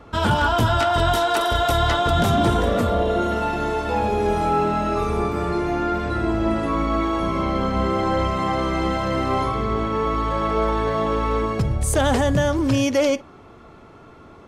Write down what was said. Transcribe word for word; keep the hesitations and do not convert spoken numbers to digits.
సహనం మీదే